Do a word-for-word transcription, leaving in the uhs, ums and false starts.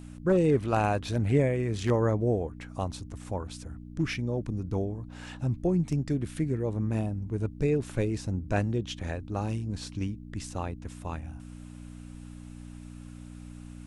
"Brave lads, and here is your reward," answered the forester, pushing open the door and pointing to the figure of a man with a pale face and bandaged head lying asleep beside the fire.